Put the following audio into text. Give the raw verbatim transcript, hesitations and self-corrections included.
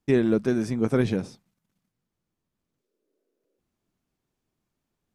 El hotel de cinco estrellas.